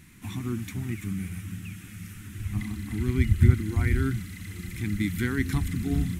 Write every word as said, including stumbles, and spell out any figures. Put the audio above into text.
one hundred twenty per minute. Uh, a really good rider can be very comfortable